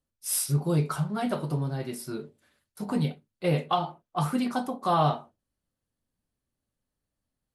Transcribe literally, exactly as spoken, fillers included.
すごい考えたこともないです。特に、ええ、あ、アフリカとか、